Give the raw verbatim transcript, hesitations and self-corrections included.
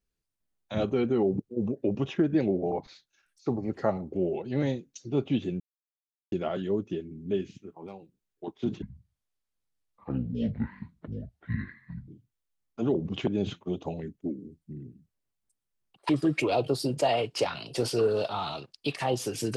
啊，对对，我我不我不确定我是不是看过，因为这剧情起来有点类似，好像我之前看过的一部但是我不确定是不是同一部。嗯，其实主要就是在讲，就是啊、呃，一开始是